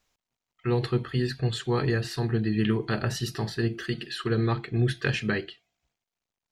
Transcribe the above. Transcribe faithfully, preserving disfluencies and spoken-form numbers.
L'entreprise conçoit et assemble des vélos à assistance électrique sous la marque Moustache Bike.